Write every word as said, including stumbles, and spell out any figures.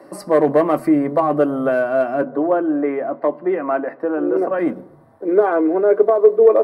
وربما في بعض الدول للتطبيع مع الاحتلال الإسرائيلي. نعم، هناك بعض الدول